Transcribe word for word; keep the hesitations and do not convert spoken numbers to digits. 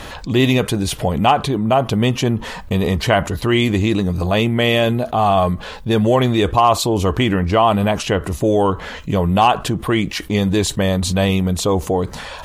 leading up to this point. Not to not to mention in, in chapter three, the healing of the lame man, um, them warning the apostles or Peter and John in Acts chapter four, you know, not to preach in this man's name and so forth.